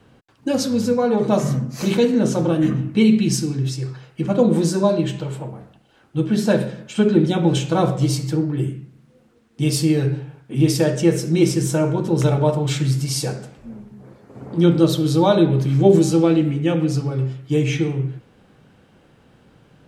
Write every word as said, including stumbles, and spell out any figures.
Нас вызывали, вот нас приходили на собрание, переписывали всех, и потом вызывали и штрафовали. Ну, представь, что для меня был штраф десять рублей. Если, если отец месяц работал, зарабатывал шестьдесят. И вот нас вызывали, вот его вызывали, меня вызывали. Я еще